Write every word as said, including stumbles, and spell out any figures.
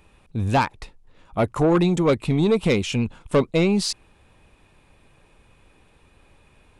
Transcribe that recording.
that, according to a communication from A C